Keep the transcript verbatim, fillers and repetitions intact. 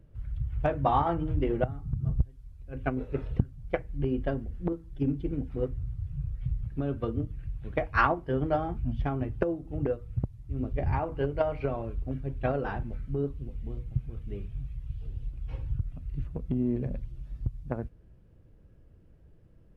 Phải bỏ những điều đó mà phải ở trong cái thực chất đi tới một bước, kiểm chứng một bước mới vững. Một cái ảo tưởng đó sau này tu cũng được, nhưng mà cái ảo tưởng đó rồi cũng phải trở lại một bước một bước một bước đi. Il faut, il,